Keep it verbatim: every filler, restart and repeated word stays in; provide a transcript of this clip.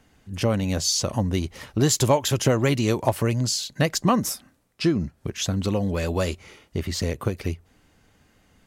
joining us on the list of Oxfordshire radio offerings next month, June, which sounds a long way away if you say it quickly.